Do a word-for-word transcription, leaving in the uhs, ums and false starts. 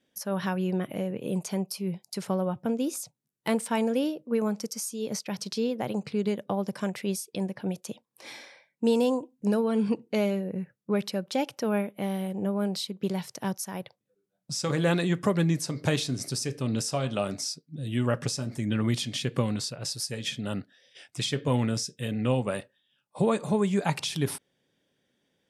So how you uh, intend to, to follow up on these. And finally, we wanted to see a strategy that included all the countries in the committee, meaning no one uh, were to object or uh, no one should be left outside. So, Helene, you probably need some patience to sit on the sidelines. You representing the Norwegian Ship Owners Association and the ship owners in Norway. How, how are you actually